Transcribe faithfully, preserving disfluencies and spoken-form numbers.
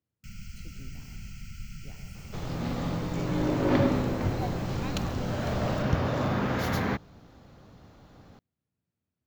to do that. Yes.